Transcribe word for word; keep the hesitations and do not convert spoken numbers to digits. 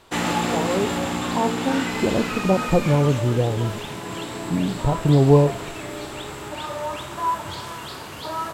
Okay, yeah, let's talk about technology then, impacting your work.